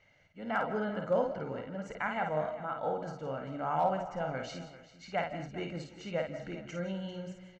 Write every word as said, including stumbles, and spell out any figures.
you're not willing to go through it. And let me say, I have a my oldest daughter. You know, I always tell her she she got these big she got these big dreams.